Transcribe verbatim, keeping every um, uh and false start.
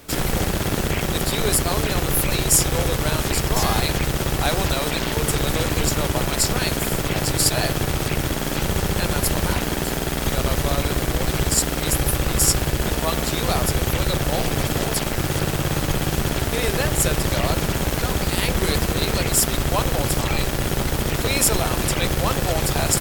The dew is only on the fleece, and all the ground is dry. I will know that you will deliver Israel by my strength, as you said. And that's what happened. He got up early in the morning and squeezed the fleece and wrung dew out of it, filling a bowl with water. Gideon then said to God, "Don't be angry with me. Let me speak one more time. Please allow me to make one more test